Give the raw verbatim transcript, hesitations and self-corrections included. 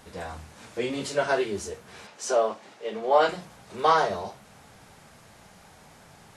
down. But you need to know how to use it. So in one mile,